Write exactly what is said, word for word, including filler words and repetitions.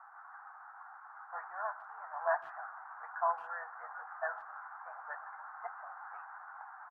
For European elections, recall where is in the South East England constituency.